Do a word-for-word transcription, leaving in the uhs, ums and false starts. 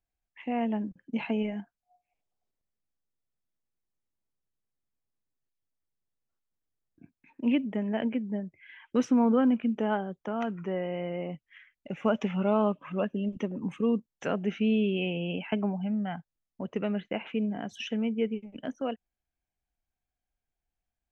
فعلا دي حقيقة. جدا، لا جدا. بص، موضوع انك انت تقعد آه، في وقت فراغك، في الوقت اللي انت المفروض تقضي فيه حاجة مهمة وتبقى مرتاح فيه، ان السوشيال ميديا دي من أسوأ.